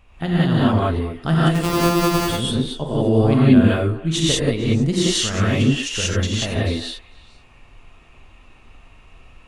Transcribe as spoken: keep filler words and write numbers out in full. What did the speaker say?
And now, my dear, I have evidence of all I know respecting this strange, strange case.